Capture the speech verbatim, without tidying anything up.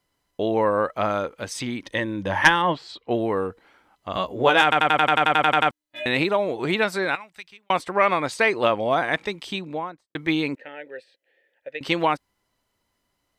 or uh, a seat in the House or uh, whatever. And he don't. He doesn't. I don't think he wants to run on a state level. I, I think he wants to be in Congress. I think he wants